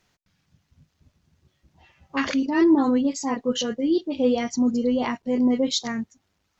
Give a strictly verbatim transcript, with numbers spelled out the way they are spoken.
اخیراً نامهٔ سرگشاده‌ای به هیئت مدیرۀ اپل نوشتند.